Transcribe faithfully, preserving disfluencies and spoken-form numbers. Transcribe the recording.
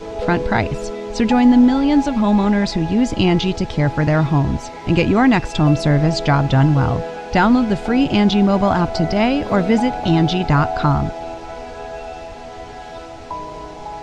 front price. So join the millions of homeowners who use Angie to care for their homes and get your next home service job done well. Download the free Angie mobile app today or visit Angie dot com.